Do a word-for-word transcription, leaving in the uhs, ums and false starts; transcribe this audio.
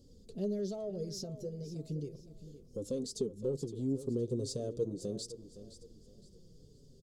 And there's always something that you can do. Well, thanks to both of you for making this happen. Thanks to